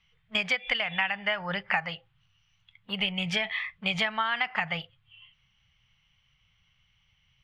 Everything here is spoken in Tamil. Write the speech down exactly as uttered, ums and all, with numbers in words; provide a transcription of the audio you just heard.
நிஜத்துல நடந்த ஒரு கதை. இது நிஜ நிஜமான கதை.